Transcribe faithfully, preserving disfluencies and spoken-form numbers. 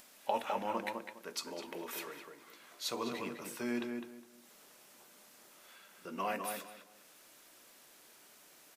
odd harmonic that's a multiple of three. So we're looking at the third, the ninth,